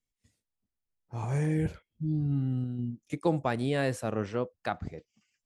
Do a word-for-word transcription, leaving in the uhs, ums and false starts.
A ver. mm, ¿Qué compañía desarrolló Cuphead?